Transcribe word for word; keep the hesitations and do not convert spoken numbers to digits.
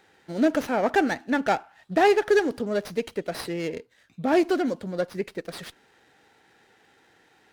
もうなんかさ、わかんない。なんか、大学でも友達できてたし、バイトでも友達できてたし、